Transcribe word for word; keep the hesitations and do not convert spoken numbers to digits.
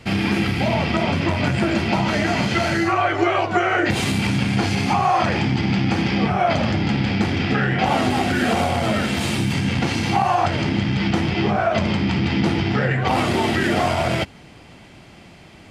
All the promises I have made, I will be. I will be. I will be heard. I will be. I will be heard.